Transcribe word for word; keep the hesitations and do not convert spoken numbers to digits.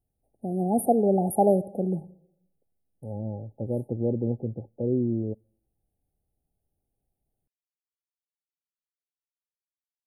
يعني عسل والعسلات كلهم. اه افتكرتك برضه ممكن تختاري